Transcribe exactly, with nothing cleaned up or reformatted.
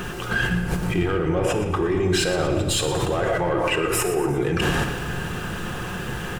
He heard a muffled, grating sound and saw a black mark jerk forward and into